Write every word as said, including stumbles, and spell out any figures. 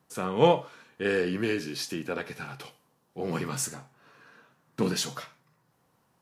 さんを、えー、イメージしていただけたらと思いますが、どうでしょうか。